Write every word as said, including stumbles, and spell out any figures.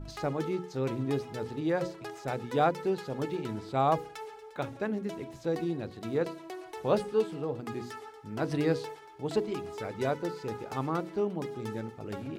سمٲجی ژٲر ہٕنٛدِس نظریس، اقتصادِیات تہٕ سمٲجی انصاف، قحطن ہٕنٛدِس اقتصٲدی نظریس، فٲصلہٕ سوزو ہٕنٛدِس نظریس، وسعتی اقتصادِیات، صحت عامہ تہٕ مُلکہٕ ہٕنٛدٮ۪ن فلٲحی